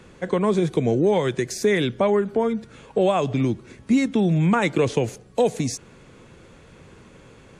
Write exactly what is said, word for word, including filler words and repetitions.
Ya conoces como Word, Excel, PowerPoint o Outlook. Pide tu Microsoft Office